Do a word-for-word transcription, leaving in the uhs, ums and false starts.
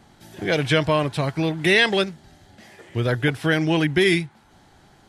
We got to jump on and talk a little gambling with our good friend Willie B.